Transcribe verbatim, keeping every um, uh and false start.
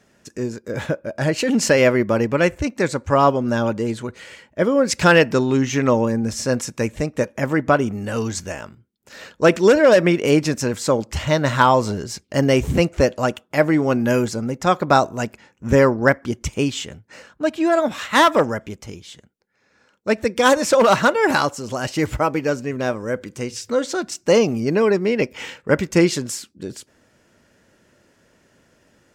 is, uh, I shouldn't say everybody, but I think there's a problem nowadays where everyone's kind of delusional in the sense that they think that everybody knows them. Like literally, I meet agents that have sold ten houses and they think that like everyone knows them. They talk about like their reputation. I'm like, you don't have a reputation. Like the guy that sold one hundred houses last year probably doesn't even have a reputation. There's no such thing. You know what I mean? Like, reputation's it's